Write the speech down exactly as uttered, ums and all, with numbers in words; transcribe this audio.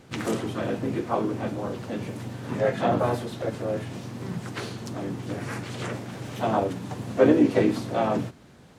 I think it probably would have more attention. Actually, um, also speculation. I mean, yeah. uh, but in any case, um,